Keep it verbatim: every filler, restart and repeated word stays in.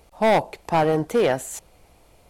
hakparentes